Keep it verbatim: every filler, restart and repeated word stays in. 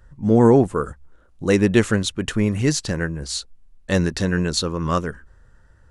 Moreover, lay the difference between his tenderness and the tenderness of a mother.